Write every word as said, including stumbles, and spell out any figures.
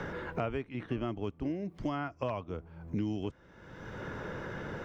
avec écrivain breton point org. Nous